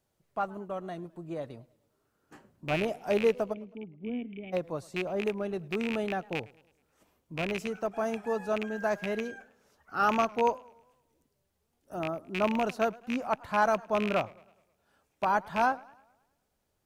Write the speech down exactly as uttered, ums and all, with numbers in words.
उत्पादन गर्न हामी पुगेका थियौँ भने अहिले तपाईको गुहेर ल्याएपछि अहिले मैले दुई महिनाको भनेपछि तपाईको जन्मिँदाखेरि आमाको नम्बर छ पी अठारह पन्ध्र पाठा